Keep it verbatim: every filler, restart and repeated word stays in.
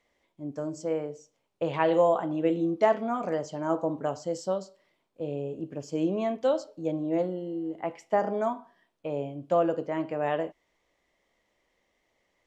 Entonces, es algo a nivel interno relacionado con procesos eh, y procedimientos, y a nivel externo, eh, en todo lo que tenga que ver